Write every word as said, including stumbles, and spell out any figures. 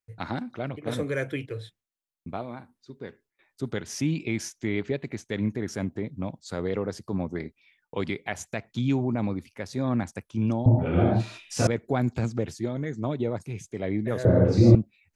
Ajá, claro, y no son claro. gratuitos. Va, va, súper, súper. Sí, este, fíjate que estaría interesante, ¿no? Saber ahora sí como de, oye, hasta aquí hubo una modificación, hasta aquí no, ¿no? Saber cuántas versiones, ¿no? Lleva que este, la Biblia, o sea, la versión